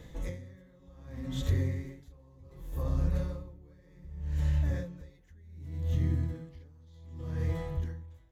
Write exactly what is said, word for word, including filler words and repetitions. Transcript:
Airlines take all the fun away, and they treat you just like dirt.